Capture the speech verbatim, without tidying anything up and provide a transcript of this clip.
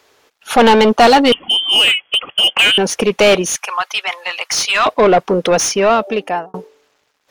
Fonamentar la decisió en els criteris que motiven l'elecció o la puntuació aplicada.